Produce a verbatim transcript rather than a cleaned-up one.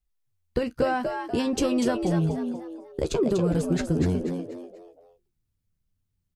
Только я ничего не запомнил. Зачем другой раз мешка знает?